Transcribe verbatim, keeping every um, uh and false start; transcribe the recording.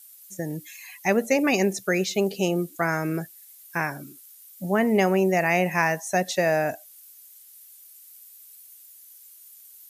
And I would say my inspiration came from um, one, knowing that I had had such a